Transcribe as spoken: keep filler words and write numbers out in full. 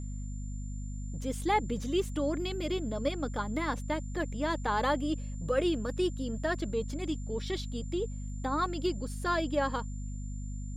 जिसलै बिजली स्टोर ने मेरे नमें मकानै आस्तै घटिया तारा गी बड़ी मती कीमता च बेचने दी कोशश कीती तां मिगी गुस्सा आई गेआ हा।